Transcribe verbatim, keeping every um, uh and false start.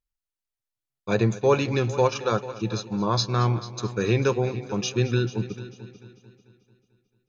Bei dem vorliegenden Vorschlag geht es um Maßnahmen zur Verhinderung von Schwindel und Betrug.